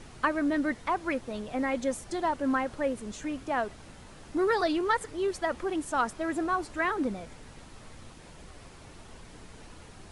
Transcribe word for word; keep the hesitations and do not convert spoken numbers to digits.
I remembered everything, and I just stood up in my place and shrieked out, "Marilla, you mustn't use that pudding sauce. There was a mouse drowned in it."